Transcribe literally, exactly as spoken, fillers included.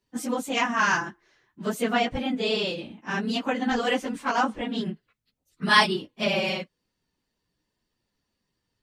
se você errar, você vai aprender. A minha coordenadora sempre falava pra mim, Mari, é...